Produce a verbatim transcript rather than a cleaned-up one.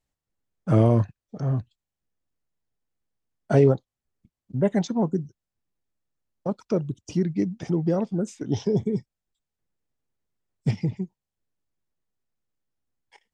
اه اه ايوه، ده كان شبهه جدا، اكتر بكتير جدا وبيعرف يمثل.